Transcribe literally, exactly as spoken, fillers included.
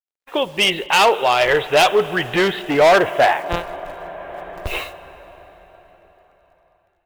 these outliers, that would reduce the artifact.